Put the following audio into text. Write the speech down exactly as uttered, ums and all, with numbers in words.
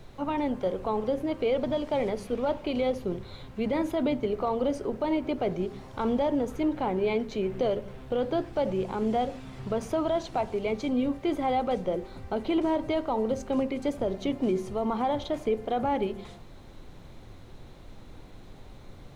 पराभवानंतर काँग्रेसने फेरबदल करण्यास सुरुवात केली असून विधानसभेतील काँग्रेस उपनेतेपदी आमदार नसीम खान यांची तर प्रतोदपदी आमदार बसवराज पाटील यांची नियुक्ती झाल्याबद्दल अखिल भारतीय काँग्रेस कमिटीचे सरचिटणीस व महाराष्ट्राचे प्रभारी